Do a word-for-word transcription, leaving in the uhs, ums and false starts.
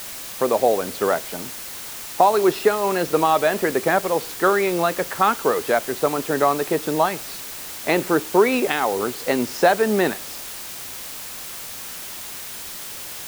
for the whole insurrection. Hawley was shown as the mob entered the Capitol scurrying like a cockroach after someone turned on the kitchen lights. And for three hours and seven minutes,